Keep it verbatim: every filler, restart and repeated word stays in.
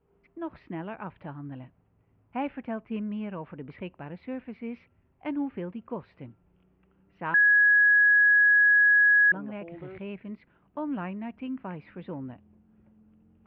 nog sneller af te handelen. Hij vertelt Tim meer over de beschikbare services en hoeveel die kosten. Samen belangrijke gegevens online naar Thinkwise verzonden.